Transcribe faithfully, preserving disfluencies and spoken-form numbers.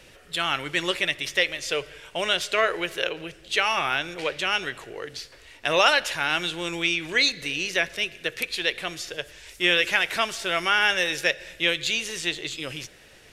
John. We've been looking at these statements, so I want to start with uh, with John, what John records. And a lot of times when we read these, I think the picture that comes to, you know, that kind of comes to our mind is that, you know, Jesus is, is you know, he's